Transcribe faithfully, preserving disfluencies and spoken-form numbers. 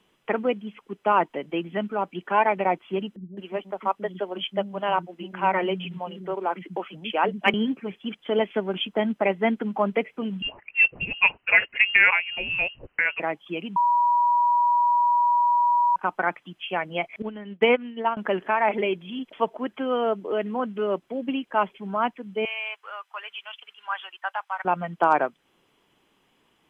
trebuie discutate. De exemplu, aplicarea grațierii privește fapte săvârșite până la publicarea legii în monitorul oficial, inclusiv cele săvârșite în prezent în contextul grațierii. Ca practician. E un îndemn la încălcarea legii făcut în mod public, asumat de colegii noștri din majoritatea parlamentară.